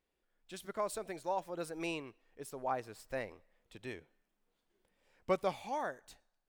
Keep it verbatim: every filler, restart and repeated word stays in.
Just because something's lawful doesn't mean it's the wisest thing to do. But the heart